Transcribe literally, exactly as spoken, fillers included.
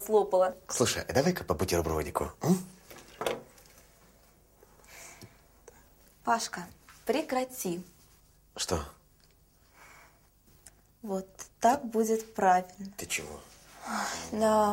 слопала. Слушай, а давай-ка по бутербродику. М? Пашка, прекрати. Что? Вот так будет правильно. Ты чего? Да.